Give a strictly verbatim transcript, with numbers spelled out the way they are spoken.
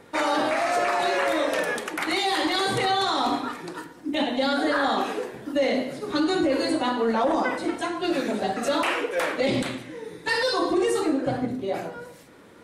네, 안녕하세요. 네, 안녕하세요. 네, 방금 대구에서 막 올라온 최 짱돌입니다. 그죠? 네. 짱돌 본인 소개 부탁드릴게요.